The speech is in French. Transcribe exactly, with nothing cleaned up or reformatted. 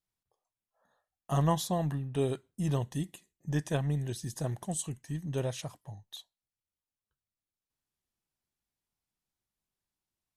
Un ensemble de identiques détermine le système constructif de la charpente.